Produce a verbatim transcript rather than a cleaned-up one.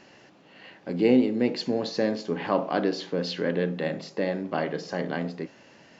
again IT makes more sense to help others first rather than stand by the sidelines